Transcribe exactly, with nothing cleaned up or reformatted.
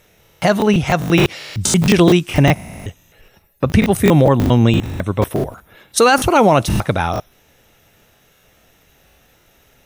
heavily, heavily digitally connected, but people feel more lonely than ever before. So that's what I want to talk about.